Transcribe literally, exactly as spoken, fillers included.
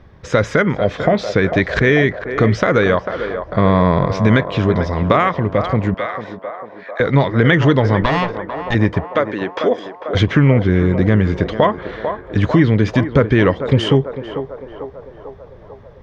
SACEM, en France, ça a été créé comme ça d'ailleurs. Euh, c'est des mecs qui jouaient dans un bar, le patron du bar. Euh, non, les mecs jouaient dans un bar et ils n'étaient pas payés pour. J'ai plus le nom des, des gars, mais ils étaient trois. Et du coup, ils ont décidé de pas payer leur conso.